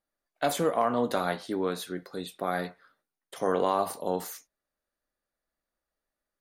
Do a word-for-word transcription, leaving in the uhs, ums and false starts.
After Arnold died, he was replaced by Toralov of